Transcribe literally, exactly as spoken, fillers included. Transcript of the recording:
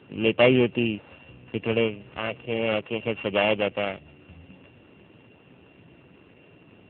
लिटाई होती, फिर थोड़े आँखें आँखें सब सजाया जाता।